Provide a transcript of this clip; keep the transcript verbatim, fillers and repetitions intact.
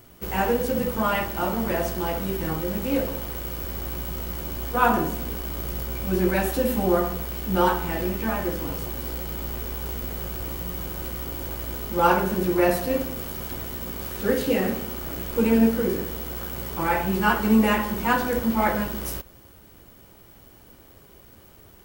Evidence of the crime of arrest might be found in the vehicle. Robinson was arrested for not having a driver's license. Robinson's arrested, search him, put him in the cruiser. All right, he's not getting back to the passenger compartment